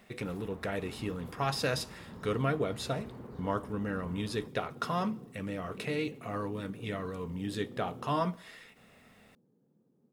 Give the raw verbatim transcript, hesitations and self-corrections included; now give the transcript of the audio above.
and a little guided healing process, go to my website, mark romero music dot com, M A R K R O M E R O music dot com.